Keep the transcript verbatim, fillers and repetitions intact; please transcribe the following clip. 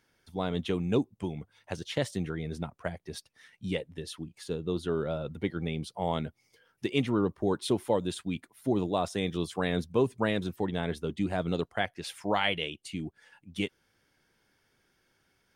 lineman Joe Noteboom has a chest injury and has not practiced yet this week. So those are uh, the bigger names on the injury report so far this week for the Los Angeles Rams. Both Rams and 49ers, though, do have another practice Friday to get